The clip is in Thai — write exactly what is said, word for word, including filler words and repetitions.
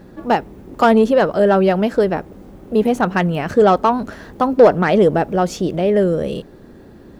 แบบกรณีที่แบบเออเรายังไม่เคยแบบมีเพศสัมพันธ์เนี้ยคือเราต้องต้องตรวจไหมหรือแบบเราฉีดได้เลย